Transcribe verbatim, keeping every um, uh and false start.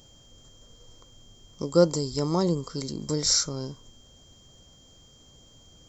угадай я маленькая или большая